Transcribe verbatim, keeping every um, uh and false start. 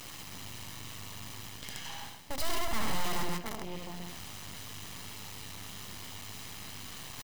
Победа.